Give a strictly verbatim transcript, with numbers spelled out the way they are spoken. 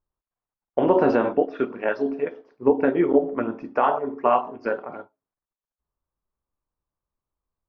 Omdat hij zijn bot verbrijzeld heeft, loopt hij nu rond met een titaniumplaat in zijn arm.